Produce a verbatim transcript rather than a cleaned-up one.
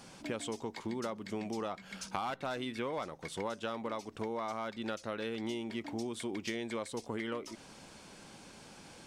pia soko kuu la Bujumbura. Hata hivyo wanakosoa jambo la kutoa ahadi na tarehe nyingi kuhusu ujenzi wa soko hilo